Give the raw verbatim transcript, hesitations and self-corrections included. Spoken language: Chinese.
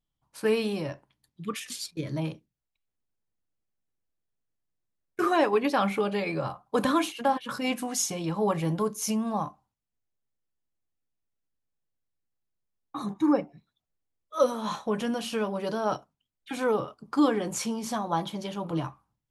所以我不吃血类。对，我就想说这个，我当时知道它是黑猪血以后，我人都惊了。哦，对，呃，我真的是，我觉得就是个人倾向完全接受不了。